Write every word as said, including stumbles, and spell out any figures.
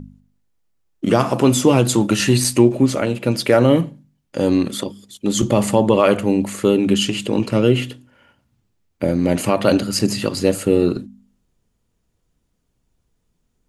Ja, ab und zu halt so Geschichtsdokus eigentlich ganz gerne. Ähm, ist auch eine super Vorbereitung für einen Geschichteunterricht. Ähm, mein Vater interessiert sich auch sehr für,